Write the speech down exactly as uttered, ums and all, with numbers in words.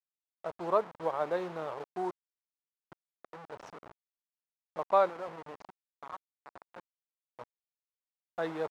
أترد علينا عقول عند السؤال؟ فقال له الرسول أن يكون